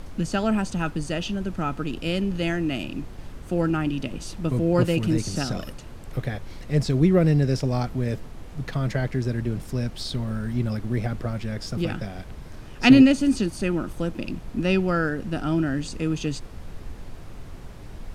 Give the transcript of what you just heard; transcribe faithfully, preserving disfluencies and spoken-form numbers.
The seller has to have possession of the property in their name for ninety days before, before they, can, they can sell, sell it. it. Okay. And so we run into this a lot with contractors that are doing flips or, you know, like rehab projects, stuff yeah. like that. So, and in this instance, they weren't flipping. They were the owners. It was just